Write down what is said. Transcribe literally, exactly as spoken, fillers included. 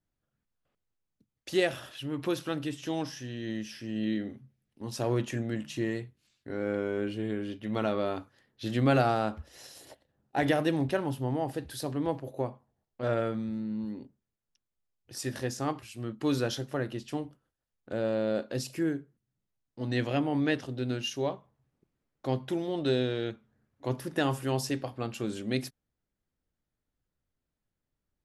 Pierre, je me pose plein de questions. Je suis, je suis, mon cerveau est tumultué. Euh, j'ai, j'ai du mal à, j'ai du mal à, à garder mon calme en ce moment. En fait, tout simplement pourquoi? Euh, c'est très simple. Je me pose à chaque fois la question, euh, est-ce que on est vraiment maître de notre choix quand tout le monde, euh, quand tout est influencé par plein de choses? Je m'explique.